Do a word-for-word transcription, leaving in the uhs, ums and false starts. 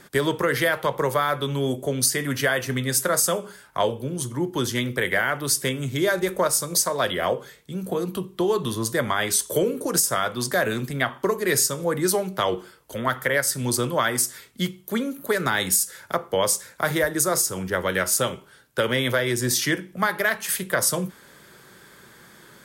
Pelo projeto aprovado no Conselho de Administração, alguns grupos de empregados têm readequação salarial, enquanto todos os demais concursados garantem a progressão horizontal, com acréscimos anuais e quinquenais, após a realização de avaliação. Também vai existir uma gratificação